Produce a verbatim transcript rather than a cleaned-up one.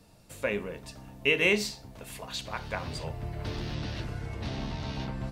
favourite. It is the Flashback Damsel.